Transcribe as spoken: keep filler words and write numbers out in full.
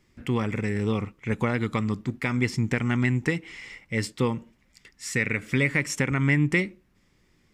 a tu alrededor. Recuerda que cuando tú cambias internamente, esto se refleja externamente